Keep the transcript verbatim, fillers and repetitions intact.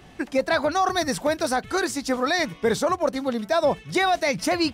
que trajo enormes descuentos a Courtesy Chevrolet, pero solo por tiempo limitado. Llévate el Chevy